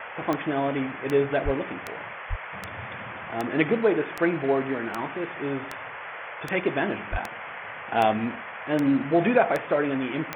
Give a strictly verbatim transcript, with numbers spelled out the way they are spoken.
the functionality it is that we're looking for. Um, and a good way to springboard your analysis is to take advantage of that. Um, and we'll do that by starting in the